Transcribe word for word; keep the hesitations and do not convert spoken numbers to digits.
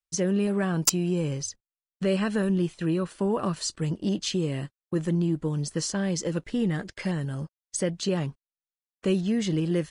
is only around two years. They have only three or four offspring each year, with the newborns the size of a peanut kernel, said Jiang. They usually live